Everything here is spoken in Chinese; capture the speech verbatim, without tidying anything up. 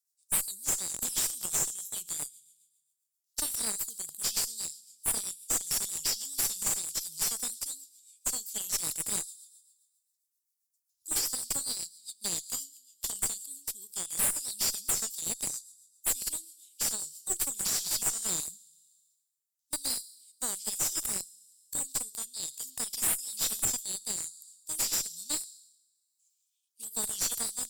服务的卫生理系列绘本。这套绘本故事书啊，在小学老师用心所程序当中就可以找得到。故事当中啊，马丁凭借公主给的饲养神奇法宝，最终守护住了十只金羊。那么你还记得公主给马丁的这饲养神奇法宝都是什么吗？如果你知道问